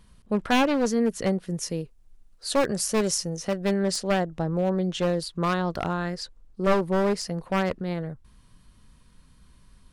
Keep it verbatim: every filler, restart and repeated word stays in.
When Prouty was in its infancy, certain citizens had been misled by Mormon Joe's mild eyes, low voice, and quiet manner.